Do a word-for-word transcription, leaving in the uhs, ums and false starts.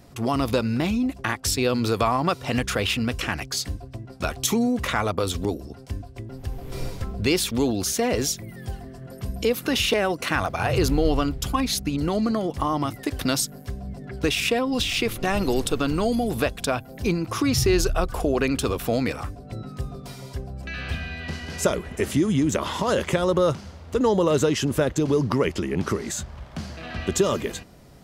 one of the main axioms of armor penetration mechanics, the two calibers rule. This rule says, if the shell caliber is more than twice the nominal armor thickness, the shell's shift angle to the normal vector increases according to the formula. So, if you use a higher caliber, the normalization factor will greatly increase. The target: